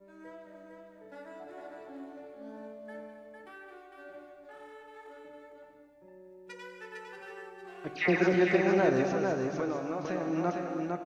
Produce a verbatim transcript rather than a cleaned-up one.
Aquí creo que tengo una de esas, una de esas. Bueno, no sé, no, no